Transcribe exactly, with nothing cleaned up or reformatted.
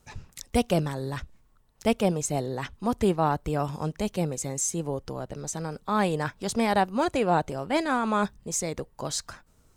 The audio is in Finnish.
tekemällä, tekemisellä. Motivaatio on tekemisen sivutuote. Mä sanon aina, jos me jäädään motivaatio venaamaan, niin se ei tule koskaan.